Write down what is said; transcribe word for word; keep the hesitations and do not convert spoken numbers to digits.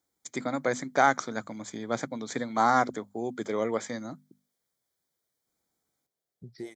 Místico, ¿no? Parecen cápsulas, como si vas a conducir en Marte o Júpiter o algo así, ¿no? Sí,